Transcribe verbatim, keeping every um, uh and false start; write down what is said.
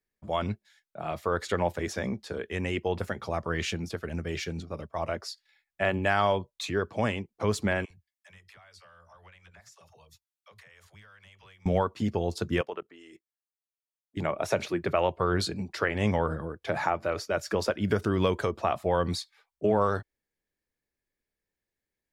one uh, for external facing to enable different collaborations, different innovations with other products. And now, to your point, Postman and A P Is are, are winning the next level of, okay, if we are enabling more people to be able to be, you know, essentially developers in training or or to have those that skill set either through low code platforms or